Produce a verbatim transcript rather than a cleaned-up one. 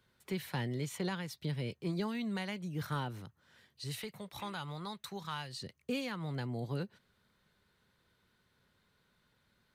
Stéphane, laissez-la respirer. Ayant eu une maladie grave, j'ai fait comprendre à mon entourage et à mon amoureux